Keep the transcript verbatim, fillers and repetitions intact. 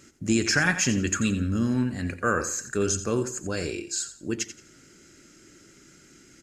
The attraction between Moon and Earth goes both ways, which